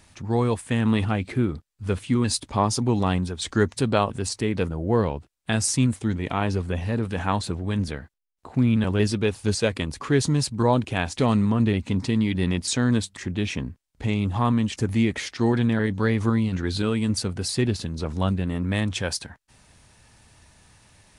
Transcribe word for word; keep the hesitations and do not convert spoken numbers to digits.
Royal Family Haiku, the fewest possible lines of script about the state of the world, as seen through the eyes of the head of the House of Windsor. Queen Elizabeth the Second's Christmas broadcast on Monday continued in its earnest tradition, paying homage to the extraordinary bravery and resilience of the citizens of London and Manchester.